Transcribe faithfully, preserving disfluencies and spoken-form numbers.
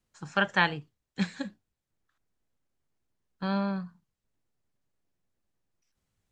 فاتفرجت عليه. اه.